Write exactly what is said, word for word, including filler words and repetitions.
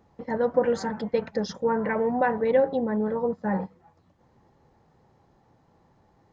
Realizado por los arquitectos Juan Ramón Barbero y Manuel González.